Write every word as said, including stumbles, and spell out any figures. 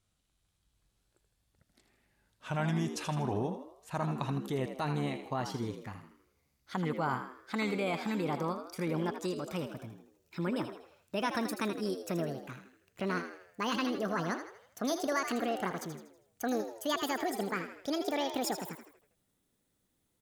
하나님이 참으로 사람과 함께 땅에 거하시리이까. 하늘과 하늘들의 하늘이라도 주를 용납지 못하겠거든. 하물며 내가 건축한 이 전여위이까. 그러나 나의 하나님 여호와여, 종의 기도와 간구를 돌아보시며 종이 주의 앞에서 부르짖음과 비는 기도를 들으시옵소서.